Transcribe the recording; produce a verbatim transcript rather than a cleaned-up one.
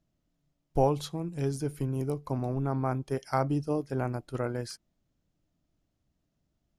Paulson es definido como un amante ávido de la naturaleza.